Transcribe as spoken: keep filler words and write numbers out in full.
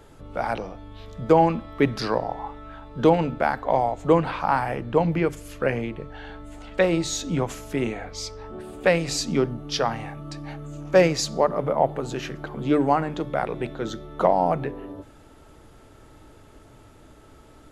battle. Don't withdraw. Don't back off. Don't hide. Don't be afraid. Face your fears. Face your giant. Face whatever opposition comes. You run into battle because God